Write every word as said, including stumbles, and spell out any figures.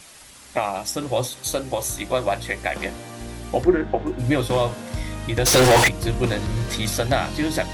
把生活生活习惯完全改变。我不能，我不没有说你的生活品质不能提升啊，就是想